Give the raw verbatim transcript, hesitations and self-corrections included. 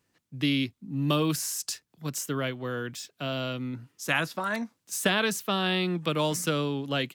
the most, what's the right word? Um, satisfying? Satisfying, but also like